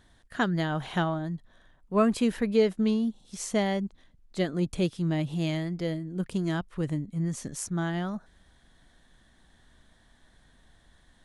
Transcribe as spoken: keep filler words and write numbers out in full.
"Come now, Helen, won't you forgive me?" he said, gently taking my hand and looking up with an innocent smile.